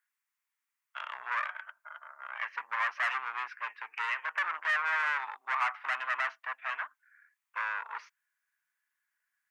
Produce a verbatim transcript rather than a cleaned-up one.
अ, वो अ, ऐसे बहुत सारी मूवीज़ कर चुके हैं, मतलब उनका वो वो हाथ फैलाने वाला स्टेप है ना, तो उस